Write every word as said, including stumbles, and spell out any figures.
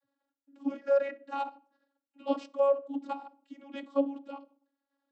নইলে রেড্ডা লস্কর কোথা কিনুরে খবর দাও।